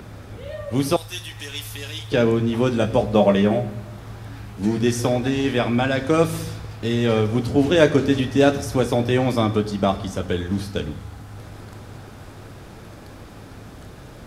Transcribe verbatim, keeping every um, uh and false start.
Vous sortez du périphérique au niveau de la porte d'Orléans, vous descendez vers Malakoff et euh, vous trouverez à côté du théâtre soixante et onze un petit bar qui s'appelle Loustalou.